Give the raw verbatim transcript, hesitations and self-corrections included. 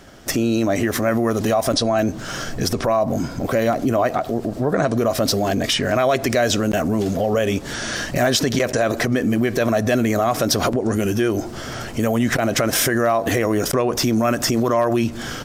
team. I hear from everywhere that the offensive line is the problem. Okay, I, you know, I, I, we're going to have a good offensive line next year, and I like the guys that are in that room already. And I just think you have to have a commitment. We have to have an identity in offense of how, what we're going to do. You know, when you kind of try to figure out, hey, are we going to throw it team, run it team? What are we?